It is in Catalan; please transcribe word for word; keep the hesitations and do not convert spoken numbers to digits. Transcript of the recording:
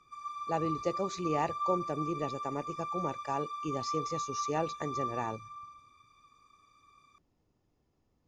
La Biblioteca Auxiliar compta amb llibres de temàtica comarcal i de ciències socials en general.